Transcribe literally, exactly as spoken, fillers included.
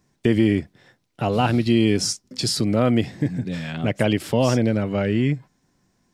teve alarme de, de tsunami é. na Califórnia, né, na Havaí.